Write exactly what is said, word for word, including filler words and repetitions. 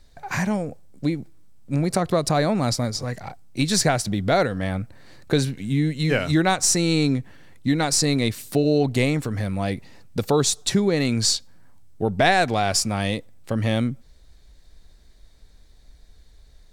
I don't, we, when we talked about Tyone last night, it's like, he just has to be better, man. Cause you, you, yeah. you're not seeing, you're not seeing a full game from him. Like the first two innings were bad last night from him.